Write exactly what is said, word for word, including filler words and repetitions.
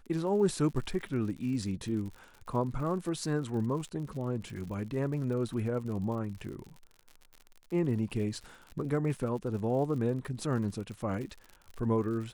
It is always so particularly easy to compound for sins we're most inclined to by damning those we have no mind to. In any case, Montgomery felt that of all the men concerned in such a fight, promoters,